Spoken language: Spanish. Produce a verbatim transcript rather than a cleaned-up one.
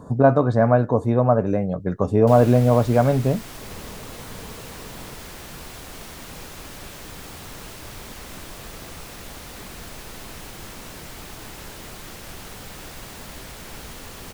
un plato que se llama el cocido madrileño, que el cocido madrileño básicamente,